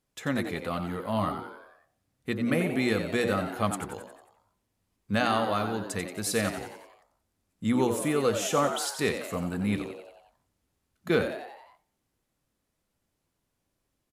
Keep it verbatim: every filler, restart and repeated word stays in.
tourniquet on your arm. It may be a bit uncomfortable. Now I will take the sample. You will feel a sharp stick from the needle. Good.